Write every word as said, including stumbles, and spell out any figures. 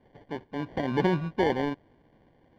São bem diferentes.